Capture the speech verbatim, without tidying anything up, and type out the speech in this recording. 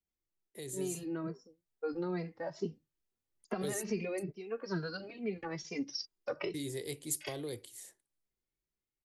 Ese es, mil novecientos noventa, sí. Estamos en el pues, siglo veintiuno, que son los dos mil, mil novecientos. Ok. dice X palo X.